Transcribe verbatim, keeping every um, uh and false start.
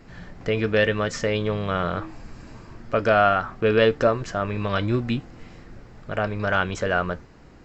Thank you very much sa inyong uh, pag-welcome uh, sa aming mga newbie. Maraming maraming salamat.